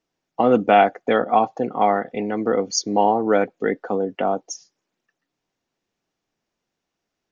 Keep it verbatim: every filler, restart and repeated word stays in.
On the back there often are a number of small red brick-colored dots.